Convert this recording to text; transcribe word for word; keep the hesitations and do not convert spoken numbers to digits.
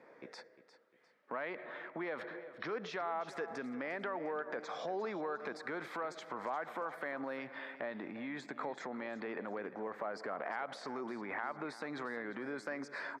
right? We have good jobs that demand our work, that's holy work, that's good for us to provide for our family and use the cultural mandate in a way that glorifies God. Absolutely, we have those things. We're going to go do those things.